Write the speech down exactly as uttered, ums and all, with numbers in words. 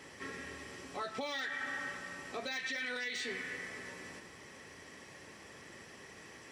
are part of that generation.